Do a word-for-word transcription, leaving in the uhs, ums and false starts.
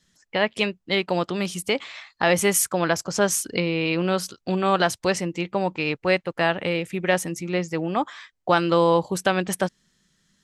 Cada quien, eh, como tú me dijiste, a veces como las cosas, eh, unos, uno las puede sentir como que puede tocar eh, fibras sensibles de uno cuando justamente estás